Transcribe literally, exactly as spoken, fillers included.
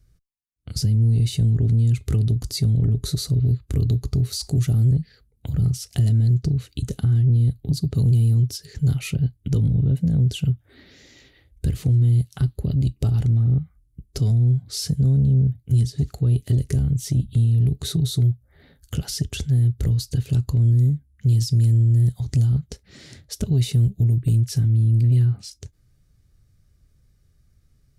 Zajmuje się również produkcją luksusowych produktów skórzanych oraz elementów idealnie uzupełniających nasze domowe wnętrza. Perfumy Acqua di Parma to synonim niezwykłej elegancji i luksusu. Klasyczne, proste flakony, niezmienne od lat, stały się ulubieńcami gwiazd.